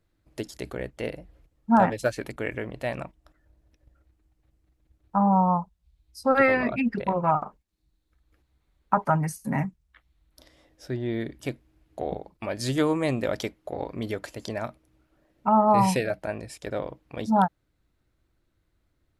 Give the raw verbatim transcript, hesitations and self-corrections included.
ってきてくれて、食べはい。させてくれるみたいなああ、そうところがあっいういいとこて、ろがあったんですね。そういう結構、まあ、授業面では結構魅力的なああ、先は生だったんですけど、もういい。